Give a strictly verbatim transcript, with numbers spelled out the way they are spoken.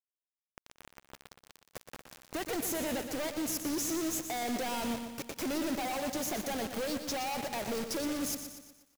They're considered a threatened species, and um, Canadian biologists have done a great job at maintaining